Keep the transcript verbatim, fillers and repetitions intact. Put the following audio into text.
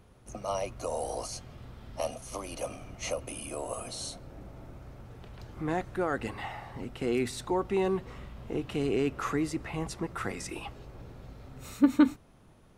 My goals and freedom shall be yours. Mac Gargan, aka Scorpion, aka Crazy Pants McCrazy.